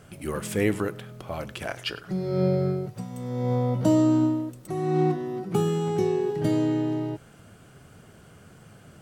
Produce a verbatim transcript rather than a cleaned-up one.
your favorite podcatcher.